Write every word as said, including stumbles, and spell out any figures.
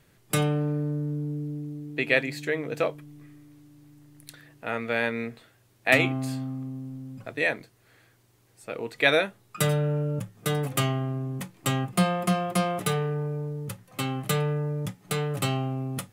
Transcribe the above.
Big Eddie string at the top, and then eight at the end. So all together.